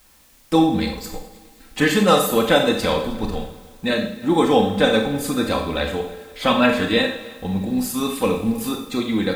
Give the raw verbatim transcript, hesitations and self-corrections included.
都没有错，只是呢所站的角度不同。那如果说我们站在公司的角度来说，上班时间我们公司付了工资，就意味着